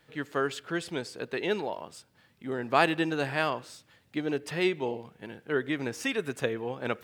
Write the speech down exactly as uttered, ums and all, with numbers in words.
Your first Christmas at the in-laws. You were invited into the house, given a table, and a, or given a seat at the table, and a